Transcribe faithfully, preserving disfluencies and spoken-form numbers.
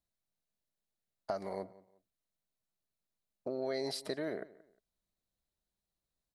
あの、応援してる